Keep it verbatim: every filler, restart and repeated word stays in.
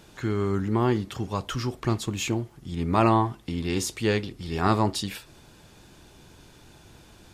que l'humain il trouvera toujours plein de solutions. Il est malin, il est espiègle, il est inventif.